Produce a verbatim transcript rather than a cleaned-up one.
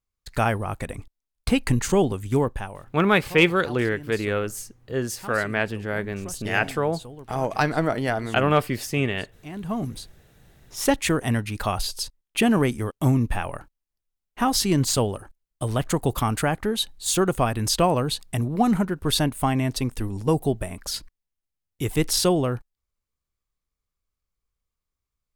skyrocketing. Take control of your power. One of my favorite lyric videos is for Imagine Dragons' Natural. Oh, I'm, I'm yeah, I'm. I don't know if you've seen it. And homes. Set your energy costs. Generate your own power. Halcyon Solar. Electrical contractors, certified installers, and one hundred percent financing through local banks. If it's solar,